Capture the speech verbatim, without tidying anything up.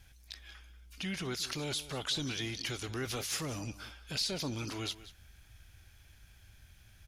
Due to its close proximity to the River Frome, a settlement was